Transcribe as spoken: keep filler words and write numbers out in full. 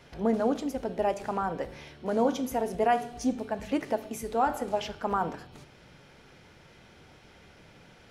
Мы научимся подбирать команды, мы научимся разбирать типы конфликтов и ситуаций в ваших командах.